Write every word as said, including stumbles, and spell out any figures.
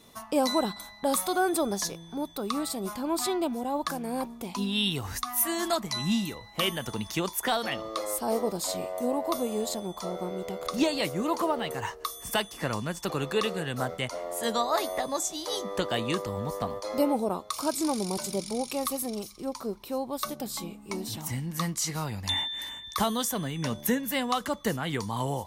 いやほらラストダンジョンだし、もっと勇者に楽しんでもらおうかなって。いいよ、普通のでいいよ。変なとこに気を使うなよ。最後だし喜ぶ勇者の顔が見たくて。いやいや喜ばないから。さっきから同じところぐるぐる回ってすごい楽しいとか言うと思ったの。でもほらカジノの街で冒険せずによく凶暴してたし勇者。全然違うよね。楽しさの意味を全然分かってないよ魔王。